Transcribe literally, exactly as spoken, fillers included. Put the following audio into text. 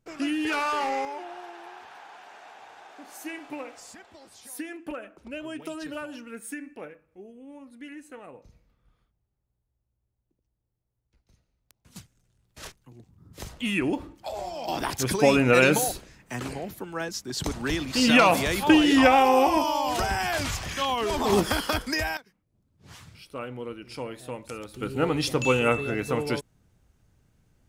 Jao! Simple! Simple! Nemoj to da im radiš, bre, simple! Uuu, zbili se malo. Iju! Gospodin Rez. And more from Rez, this would really sell the A-boy. Oh, Rez! No! Šta im uradi čovjek s ovom pedeset pet? Nema ništa bolje nekako kad je samo čest.